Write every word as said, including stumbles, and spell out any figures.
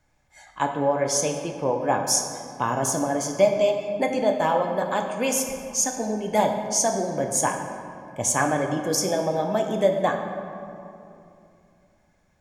at water safety programs para sa mga residente na tinatawag na at risk sa komunidad sa buong bansa. Kasama na dito silang mga may edad na